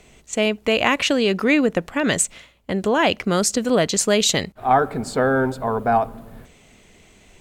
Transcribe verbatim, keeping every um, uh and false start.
say they actually agree with the premise and like most of the legislation. Our concerns are about